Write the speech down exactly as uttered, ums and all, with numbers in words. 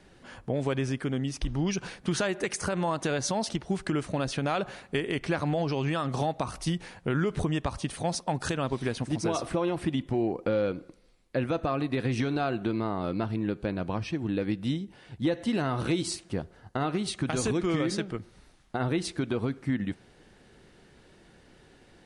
Bon, on voit des économistes qui bougent. Tout ça est extrêmement intéressant, ce qui prouve que le Front National est, est clairement aujourd'hui un grand parti, le premier parti de France ancré dans la population française. Dites-moi, Florian Philippot, euh, elle va parler des régionales demain, Marine Le Pen à Brachet, vous l'avez dit. Y a-t-il un risque, un risque de assez recul, peu, assez peu. un risque de recul du